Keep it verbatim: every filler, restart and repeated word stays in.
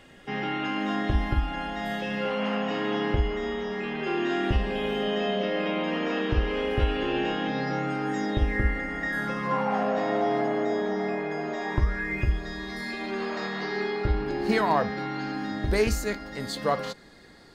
Here are basic instructions.